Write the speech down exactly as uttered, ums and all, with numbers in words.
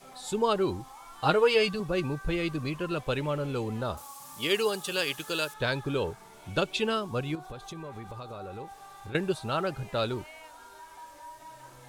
సుమారు అరవై ఐదు బై ముప్పై ఐదు మీటర్ల పరిమాణంలో ఉన్న ఏడు అంచెల ఇటుకల ట్యాంకులో దక్షిణ మరియు పశ్చిమ విభాగాలలో రెండు స్నానఘట్టాలు